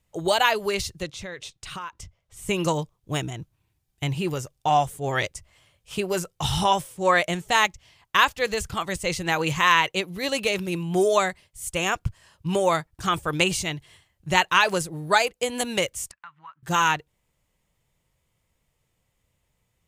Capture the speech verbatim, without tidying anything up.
what I wish the church taught single women. And he was all for it. He was all for it. In fact, after this conversation that we had, it really gave me more stamp, more confirmation that I was right in the midst of what God